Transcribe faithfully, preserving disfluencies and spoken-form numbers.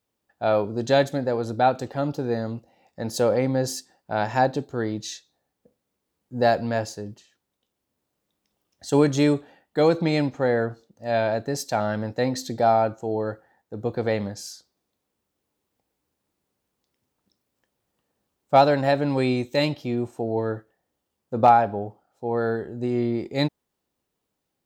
uh, the judgment that was about to come to them. And so Amos uh, had to preach that message. So would you go with me in prayer uh, at this time, and thanks to God for the book of Amos. Father in heaven, we thank you for the Bible, for the